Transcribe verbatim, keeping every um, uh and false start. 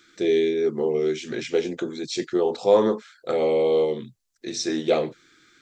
T'es- bon, euh, j'im- j'imagine que vous étiez que entre hommes. euh, et c'est, il y a un